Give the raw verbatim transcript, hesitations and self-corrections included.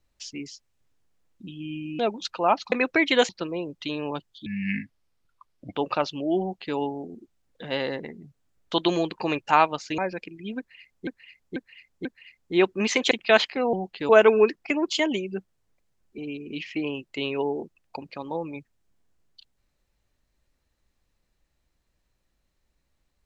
esses. E tem alguns clássicos. É meio perdido assim também. Tenho aqui Hum, o Dom Casmurro, que eu. é, todo mundo comentava assim, mais aquele livro. E, e- e eu me sentia que eu acho que eu, que eu era o único que não tinha lido. E, enfim, tem o. Como que é o nome?